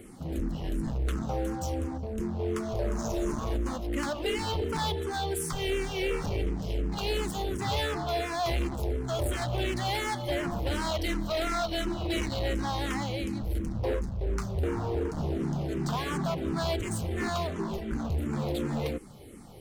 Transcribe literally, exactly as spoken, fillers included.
Got me on my clothes, reasons and right. Cause every day they're fighting for the million life. The dark of night is now.